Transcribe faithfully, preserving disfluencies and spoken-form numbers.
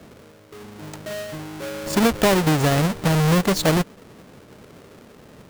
Select all design and make a solid